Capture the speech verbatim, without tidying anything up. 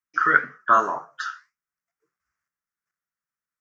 secret ballot